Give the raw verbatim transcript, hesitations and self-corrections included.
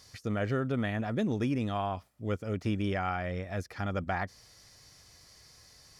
the measure of demand. I've been leading off with O T V I as kind of the back